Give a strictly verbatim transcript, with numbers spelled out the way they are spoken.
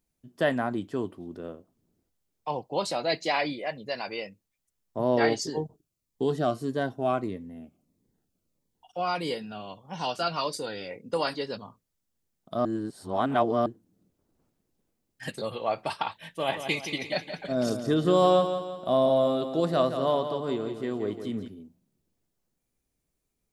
在哪里就读的？哦，国小在嘉义，那、啊、你在哪边？嘉哦，义市。国国小是在花莲呢。花莲哦，那好山好水耶，你都玩些什么？呃，玩老啊，怎么玩吧？说来听听。呃，比如说，呃，国小的时候都会有一些违禁品，